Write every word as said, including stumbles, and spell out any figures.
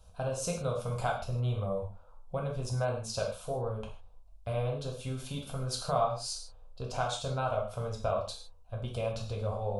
At a signal from Captain Nemo, one of his men stepped forward, and, a few feet from his cross, detached a mattock from his belt and began to dig a hole.